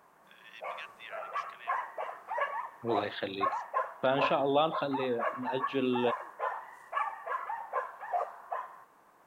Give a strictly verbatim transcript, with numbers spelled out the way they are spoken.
بجد يعني مش كلام. الله يخليك. فإن شاء الله نخلي نأجل